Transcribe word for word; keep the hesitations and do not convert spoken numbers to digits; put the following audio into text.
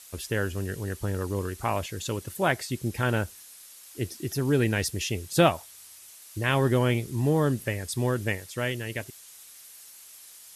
upstairs when you're when you're playing with a rotary polisher. So with the Flex, you can kind of, it's it's a really nice machine. So now we're going more advanced, more advanced, right? Now you got the